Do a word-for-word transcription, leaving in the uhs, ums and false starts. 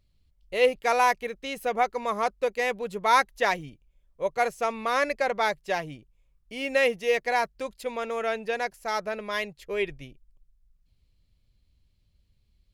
एहि कलाकृतिसभक महत्वकेँ बुझबाक चाही, ओकर सम्मान करबाक चाही, ई नहि जे एकरा तुच्छ मनोरञ्जनक साधन मानि छोड़ि दी।